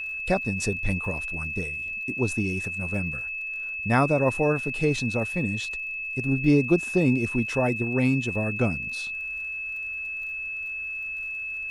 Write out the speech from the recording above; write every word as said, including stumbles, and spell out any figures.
"Captain," said Pencroft one day, it was the eighth of November, "now that our fortifications are finished, it would be a good thing if we tried the range of our guns."